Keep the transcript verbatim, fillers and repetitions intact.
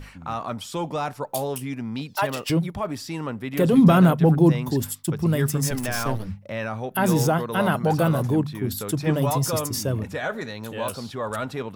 Uh, I'm so glad for all of you to meet Tim. You've probably seen him on videos. Kedu mba na Gold Coast tupu nineteen sixty-seven. And I hope you'll go to love him as I love him too. So Tim, welcome to everything and yes. welcome to our roundtable